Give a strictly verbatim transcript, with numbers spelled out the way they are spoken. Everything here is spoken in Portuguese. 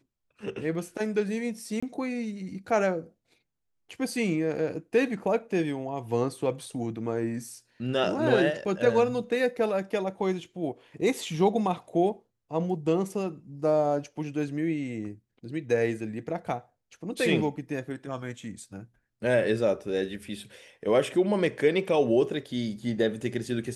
E aí você tá em dois mil e vinte e cinco e, e, cara, tipo assim, é, é, teve, claro que teve um avanço absurdo, mas Não, não não é, tipo, é, até agora é. não tem aquela, aquela coisa, tipo, esse jogo marcou a mudança da, tipo, de dois mil e, dois mil e dez ali pra cá. Tipo, não tem um jogo Sim. que tenha feito realmente isso, né? É, exato, é difícil. Eu acho que uma mecânica ou outra que, que deve ter crescido, que